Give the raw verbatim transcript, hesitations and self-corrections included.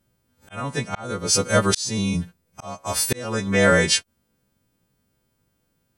I don't think either of us have ever seen a, a failing marriage